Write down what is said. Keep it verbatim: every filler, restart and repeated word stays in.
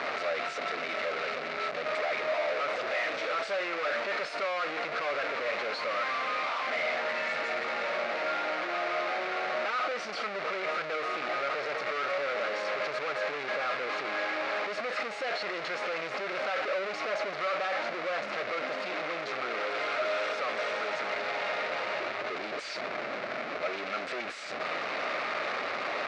It's like something that you play like in like Dragon Ball. Or the banjo. I'll tell you what, pick a star, you can call that the banjo star. Oh man. Apis is from the Greek for no feet, represents a bird of paradise, which was once believed to have no feet. This misconception, interesting, is due to the fact that only specimens brought back to the West had both the feet and wings removed. For some reason. The feet. Why are you them feet?